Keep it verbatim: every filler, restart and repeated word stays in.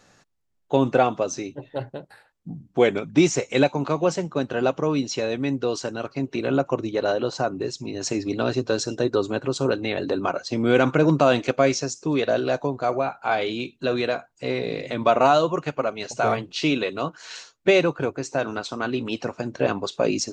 Con trampa, sí. Bueno, dice, el Aconcagua se encuentra en la provincia de Mendoza, en Argentina, en la cordillera de los Andes, mide seis mil novecientos sesenta y dos metros sobre el nivel del mar. Si me hubieran preguntado en qué país estuviera el Aconcagua, ahí la hubiera eh, embarrado porque para mí estaba Ok. en Chile, ¿no? Pero creo que está en una zona limítrofe entre ambos países.